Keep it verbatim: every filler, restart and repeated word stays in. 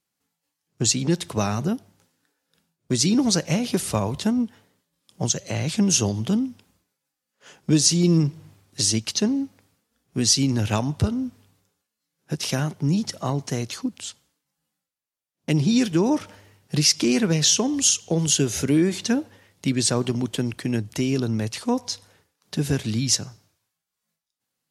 We zien het kwade. We zien onze eigen fouten, onze eigen zonden. We zien ziekten. We zien rampen. Het gaat niet altijd goed. En hierdoor riskeren wij soms onze vreugde, die we zouden moeten kunnen delen met God, te verliezen.